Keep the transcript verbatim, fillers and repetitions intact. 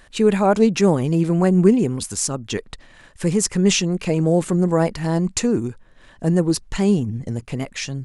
She would hardly join even when William was the subject, for his commission came all from the right hand too, and there was pain in the connection.